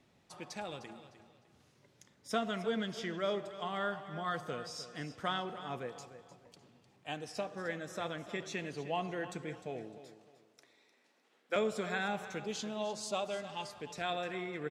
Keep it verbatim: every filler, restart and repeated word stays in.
hospitality. Southern women, she wrote, are Marthas and proud of it. And a supper in a southern kitchen is a wonder to behold. Those who have traditional southern hospitality